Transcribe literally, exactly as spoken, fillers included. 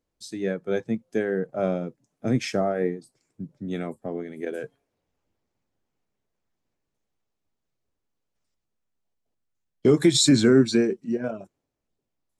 So yeah, but I think they're uh I think Shy is, you know, probably gonna get it. Jokic deserves it. Yeah.